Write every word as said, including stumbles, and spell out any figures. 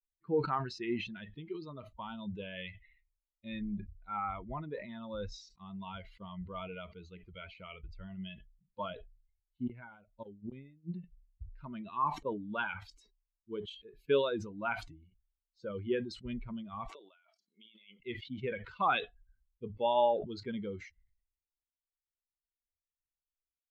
cool conversation. I think it was on the final day. And uh, one of the analysts on Live From brought it up as like the best shot of the tournament. But he had a wind coming off the left, which Phil is a lefty. So he had this wind coming off the left, meaning if he hit a cut, the ball was going to go